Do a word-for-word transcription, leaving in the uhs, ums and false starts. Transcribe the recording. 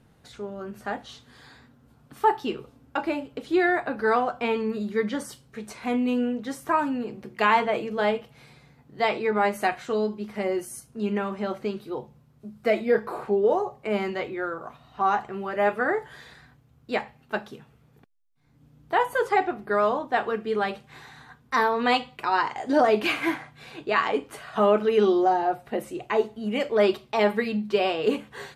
sexual and such, fuck you. Okay, if you're a girl and you're just pretending, just telling the guy that you like that you're bisexual because you know he'll think you'll that you're cool and that you're hot and whatever, yeah, fuck you. That's the type of girl that would be like, oh my god, like, yeah, I totally love pussy. I eat it like every day.